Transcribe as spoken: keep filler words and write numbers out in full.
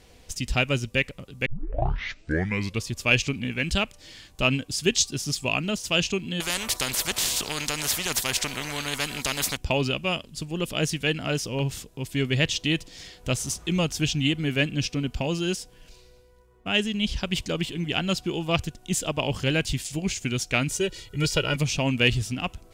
dass die teilweise back, back also dass ihr zwei Stunden Event habt, dann switcht, ist es woanders zwei Stunden Event, dann switcht und dann ist wieder zwei Stunden irgendwo ein Event und dann ist eine Pause. Aber sowohl auf Icy Vein als auch auf, auf WoW Hedge steht, dass es immer zwischen jedem Event eine Stunde Pause ist. Weiß ich nicht, habe ich glaube ich irgendwie anders beobachtet, ist aber auch relativ wurscht für das Ganze. Ihr müsst halt einfach schauen, welche sind ab.